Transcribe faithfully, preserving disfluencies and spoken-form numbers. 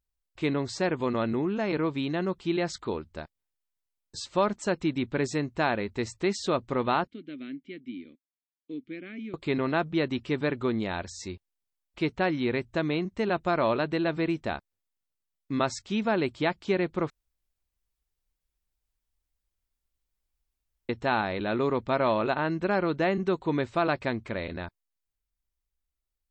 che non servono a nulla e rovinano chi le ascolta. Sforzati di presentare te stesso approvato davanti a Dio. Operaio che non abbia di che vergognarsi. Che tagli rettamente la parola della verità. Ma schiva le chiacchiere profetiche e la loro parola andrà rodendo come fa la cancrena.